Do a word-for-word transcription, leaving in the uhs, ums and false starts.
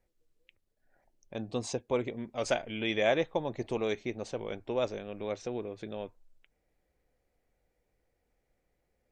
Entonces, por ejemplo, o sea, lo ideal es como que tú lo dejes, no sé, pues, en tu base, en un lugar seguro, si no,